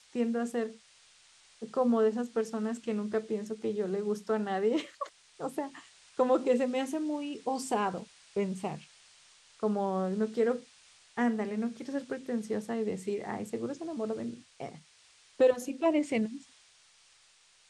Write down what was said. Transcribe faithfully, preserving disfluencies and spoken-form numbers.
tiendo a ser como de esas personas que nunca pienso que yo le gusto a nadie. O sea, como que se me hace muy osado pensar, como no quiero, ándale, no quiero ser pretenciosa y decir, ay, seguro se enamoró de mí. Eh, Pero sí parece, ¿no?